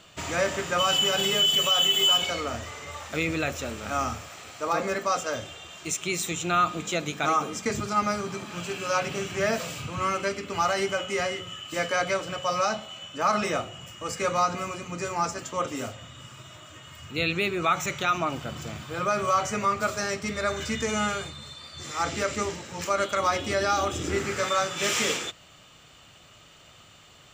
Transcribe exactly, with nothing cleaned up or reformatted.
गए फिर दवा भी ली है, उसके बाद अभी भी इलाज चल रहा है। अभी भी इलाज चल रहा है। हाँ, दवाई तो मेरे पास है। इसकी सूचना उच्च अधिकारी हाँ, इसकी सूचना मैं उच्च अधिकारी को दी है, तो उन्होंने कहा कि तुम्हारा ये गलती है, क्या क्या क्या उसने पल्ला झाड़ लिया, उसके बाद में मुझे मुझे वहाँ से छोड़ दिया। रेलवे विभाग से क्या मांग करते हैं? रेलवे विभाग से मांग करते हैं कि मेरा उचित आरपीएफ के ऊपर कार्रवाई किया जाए और सीसीटीवी कैमरा देख के